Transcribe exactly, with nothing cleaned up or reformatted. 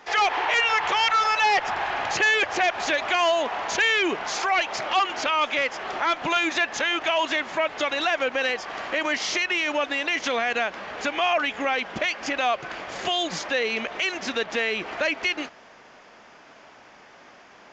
Drop into the corner of the net. Two attempts at goal, two strikes on target, and Blues are two goals in front on eleven minutes. It was Shinnie who won the initial header. Demarai Gray picked it up, full steam into the D. They didn't